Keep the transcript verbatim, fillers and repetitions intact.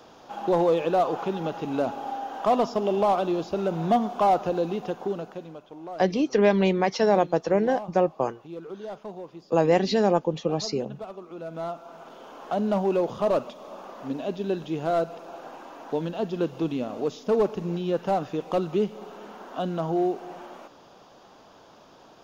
وهو إعلاء كلمة الله. قال صلى الله عليه وسلم من قاتل لتكون كلمة الله. Allí trobem la imatge de la patrona del pont, la Verge de la Consolació. بعض العلماء أنه لو خرج من أجل الجهاد ومن أجل الدنيا واستوت النيتان في قلبه أنه